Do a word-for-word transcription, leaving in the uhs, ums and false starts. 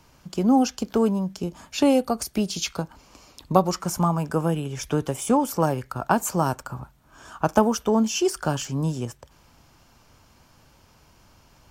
ножки тоненькие, шея как спичечка. Бабушка с мамой говорили, что это все у Славика от сладкого, от того, что он щи с кашей не ест.